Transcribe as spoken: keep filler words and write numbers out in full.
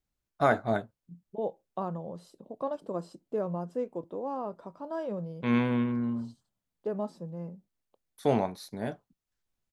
はいはい。を、あの、し他の人が知ってはまずいことは書かないようにうーん。してますね。そうなんですね。